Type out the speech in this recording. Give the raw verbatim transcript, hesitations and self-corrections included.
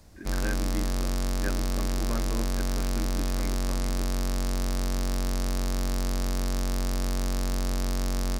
Wir träfen Wiesbaden, während von Oberndorf etwa stündlich angefahren wird.